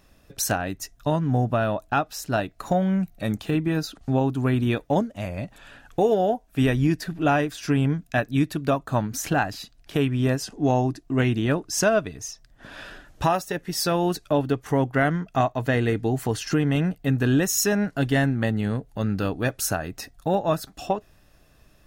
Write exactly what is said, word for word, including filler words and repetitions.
website on mobile apps like Kong and K B S World Radio On Air, or via YouTube live stream at youtube.com slash KBS World Radio Service. Past episodes of the program are available for streaming in the Listen Again menu on the website or as podcast